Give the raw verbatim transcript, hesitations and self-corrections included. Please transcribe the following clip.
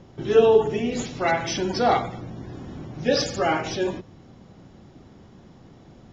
build these fractions up. This fraction